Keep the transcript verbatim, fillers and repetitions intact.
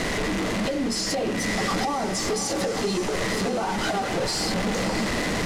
in the state acquired specifically for that purpose.